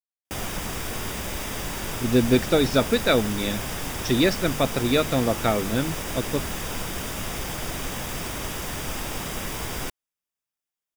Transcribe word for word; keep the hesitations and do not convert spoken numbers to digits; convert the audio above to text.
Gdyby ktoś zapytał mnie, czy jestem patriotą lokalnym, odpo